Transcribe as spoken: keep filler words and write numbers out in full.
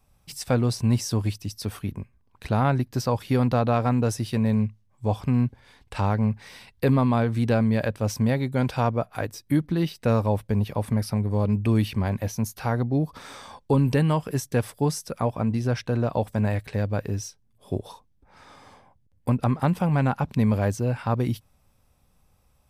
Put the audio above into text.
Gewichtsverlust nicht so richtig zufrieden. Klar liegt es auch hier und da daran, dass ich in den Wochen, Tagen immer mal wieder mir etwas mehr gegönnt habe als üblich. Darauf bin ich aufmerksam geworden durch mein Essenstagebuch. Und dennoch ist der Frust auch an dieser Stelle, auch wenn er erklärbar ist, hoch. Und am Anfang meiner Abnehmreise habe ich